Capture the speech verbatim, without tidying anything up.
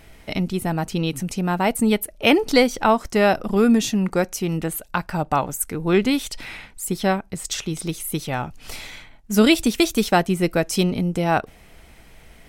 In dieser Matinee zum Thema Weizen jetzt endlich auch der römischen Göttin des Ackerbaus gehuldigt. Sicher ist schließlich sicher. So richtig wichtig war diese Göttin in der